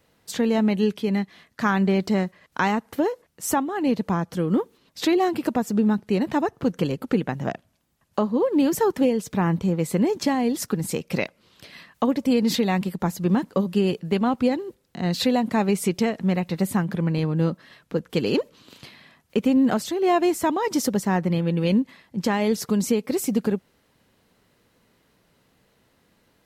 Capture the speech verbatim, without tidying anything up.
ස්ට්‍රේලියා medal කියන කාණ්ඩයට අයත්ව සම්මානයට පාත්‍ර වුණු ශ්‍රී ලාංකික පසුබිමක් තියෙන තවත් පුද්ගලයෙකු පිළිබඳව. ඔහු නිව් සවුත් වේල්ස් ප්‍රාන්තයේ වෙසෙන ජයිල්ස් ගුණසේකර. ඔහුට තියෙන ශ්‍රී ලාංකික පසුබිමක් ඔහුගේ දෙමාපියන් ශ්‍රී ලංකාවේ සිට මෙරටට සංක්‍රමණය වුණු පුද්ගලයින්. ඉතින් ඔස්ට්‍රේලියාවේ සමාජ සුබසාධනය වෙනුවෙන් ජයිල්ස් ගුණසේකර සිදු කර